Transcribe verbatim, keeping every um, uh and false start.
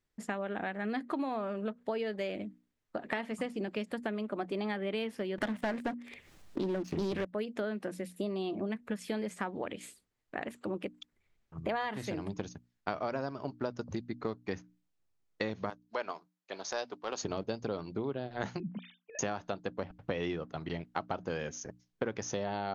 sabor, la verdad. No es como los pollos de K F C, sino que estos también como tienen aderezo y otra salsa y, lo, y repollo y todo, entonces tiene una explosión de sabores, ¿sabes? Como que te va a dar Me suena sed. muy interesante. A- Ahora dame un plato típico que es, es ba- bueno, que no sea de tu pueblo, sino dentro de Honduras, sea bastante pues pedido también, aparte de ese, pero que sea